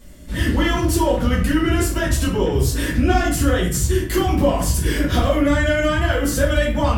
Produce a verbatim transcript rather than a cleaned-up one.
We all talk leguminous vegetables, nitrates, compost. Oh nine oh nine oh seven eight one